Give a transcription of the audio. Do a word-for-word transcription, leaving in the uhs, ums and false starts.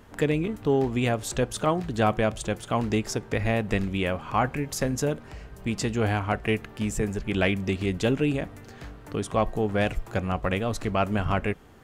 करेंगे तो we have steps count, जहाँ पे आप स्टेप्स काउंट देख सकते हैं। Then we have heart rate sensor, पीछे जो है हार्ट रेट की सेंसर की लाइट देखिए जल रही है, तो इसको आपको वेयर करना पड़ेगा। उसके बाद में हार्ट रेट